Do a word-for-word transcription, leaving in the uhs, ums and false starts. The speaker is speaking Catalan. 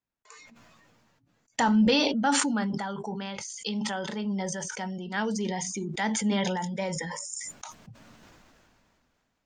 També va fomentar el comerç entre els regnes escandinaus i les ciutats neerlandeses.